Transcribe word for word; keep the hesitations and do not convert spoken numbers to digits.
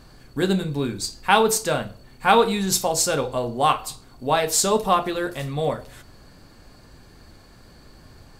Rhythm and blues, how it's done, how it uses falsetto a lot, why it's so popular, and more.